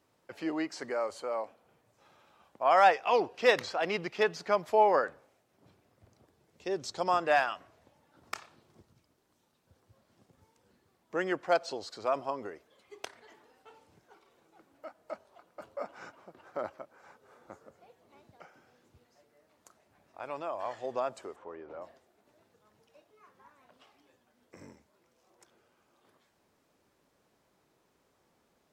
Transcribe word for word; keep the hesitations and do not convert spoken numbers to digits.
a few weeks ago, so. All right. Oh, kids, I need the kids to come forward. Kids, come on down. Bring your pretzels, because I'm hungry. I don't know. I'll hold on to it for you, though.